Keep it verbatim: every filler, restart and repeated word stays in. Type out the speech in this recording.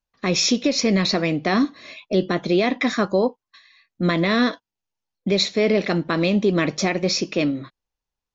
Així que se'n assabentà, el patriarca Jacob manà desfer el campament i marxar de Siquem.